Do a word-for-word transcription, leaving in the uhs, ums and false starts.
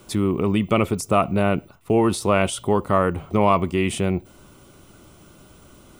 to elitebenefits dot net forward slash scorecard, no obligation.